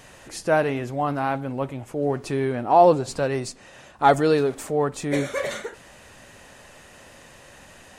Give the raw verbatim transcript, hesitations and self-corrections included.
Study is one that I've been looking forward to, and all of the studies I've really looked forward to.